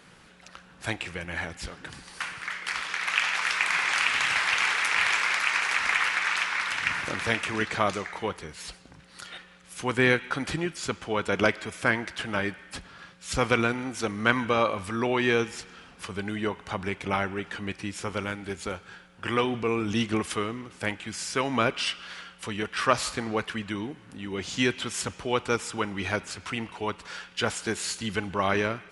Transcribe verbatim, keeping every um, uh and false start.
Thank you, Werner Herzog. And thank you, Ricardo Cortes. For their continued support, I'd like to thank tonight Sutherland's, a member of Lawyers for the New York Public Library Committee. Sutherland is a global legal firm. Thank you so much for your trust in what we do. You were here to support us when we had Supreme Court Justice Stephen Breyer.